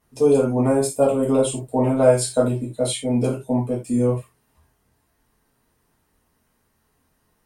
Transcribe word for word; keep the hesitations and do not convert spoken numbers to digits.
De alguna de estas reglas supone la descalificación del competidor.